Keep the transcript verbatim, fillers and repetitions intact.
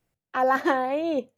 อะไร